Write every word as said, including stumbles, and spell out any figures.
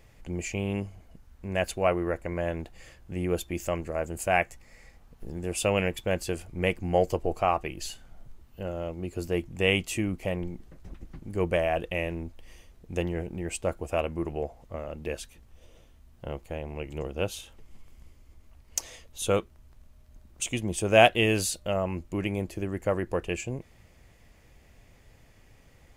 the machine, and that's why we recommend the U S B thumb drive. In fact, they're so inexpensive, make multiple copies uh, because they, they too can go bad, and then you're, you're stuck without a bootable uh, disk. Okay, I'm going to ignore this. So, excuse me, so that is um, booting into the recovery partition.